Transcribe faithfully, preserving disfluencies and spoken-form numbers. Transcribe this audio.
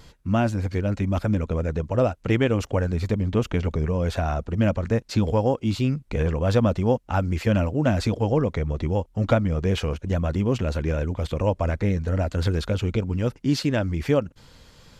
más decepcionante imagen de lo que va de temporada. Primeros cuarenta y siete minutos, que es lo que duró esa primera parte, sin juego y sin, que es lo más llamativo, ambición alguna, sin juego, lo que motivó un cambio de esos llamativos, la salida de Lucas Torró para que entrara tras el descanso Iker Muñoz, y sin ambición.